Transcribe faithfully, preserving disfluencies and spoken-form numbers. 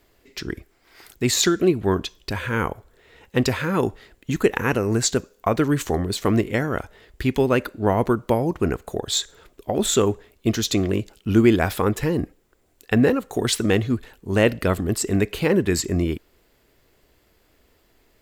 victory. They certainly weren't to Howe. And to Howe, you could add a list of other reformers from the era, people like Robert Baldwin, of course. Also, interestingly, Louis Lafontaine. And then, of course, the men who led governments in the Canadas in the